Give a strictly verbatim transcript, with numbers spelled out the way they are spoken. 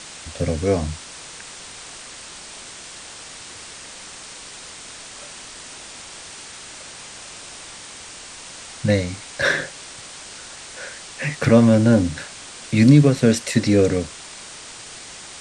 있더라고요. 네. 그러면은 유니버설 스튜디오로